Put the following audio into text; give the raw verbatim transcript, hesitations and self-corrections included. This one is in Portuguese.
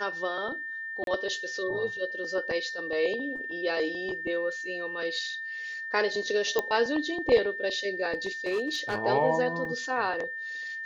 na van com outras pessoas Ó, de outros hotéis também. E aí deu assim umas. Cara, a gente gastou quase o dia inteiro para chegar de Fez até o deserto do nossa. Saara.